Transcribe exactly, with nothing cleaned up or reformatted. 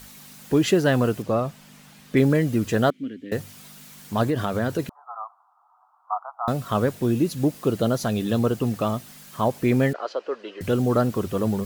पयशे जाय मरे तुका, पेमेंट दिवचे नात मरे ते, मागीर हांवें आतां कितें करप? म्हाका सांग, हांवें पयलींच बूक करतना सांगिल्लें मरे तुमकां हांव पेमेंट आसा तो डिजिटल मोडान करतलो म्हणून.